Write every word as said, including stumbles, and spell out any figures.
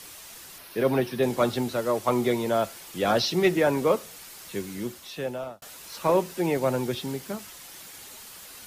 여러분의 주된 관심사가 환경이나 야심에 대한 것, 즉 육체나 사업 등에 관한 것입니까?